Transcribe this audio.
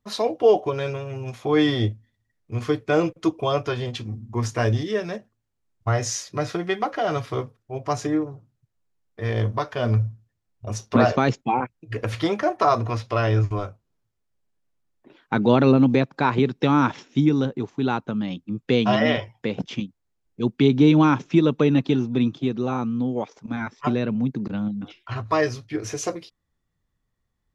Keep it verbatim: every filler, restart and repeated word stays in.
só um pouco, né? Não, não foi, não foi tanto quanto a gente gostaria, né? Mas, mas foi bem bacana, foi um passeio é, bacana. As Mas praias, faz parte. eu fiquei encantado com as praias lá. Agora lá no Beto Carreiro tem uma fila, eu fui lá também, em Ah, Penha, né? é? Pertinho. Eu peguei uma fila para ir naqueles brinquedos lá, nossa, mas a fila Ra- era muito grande. Rapaz, o pior- você sabe que